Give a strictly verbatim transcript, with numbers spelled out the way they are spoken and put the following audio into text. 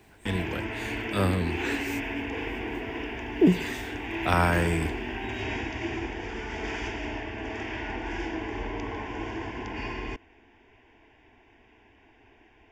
Anyway, um, I